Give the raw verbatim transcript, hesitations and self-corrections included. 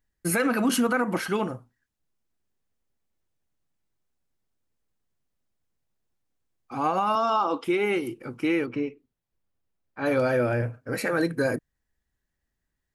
ازاي ما جابوش يدرب برشلونه؟ اه، اوكي اوكي اوكي. ايوه ايوه ايوه يا باشا، عيب عليك ده.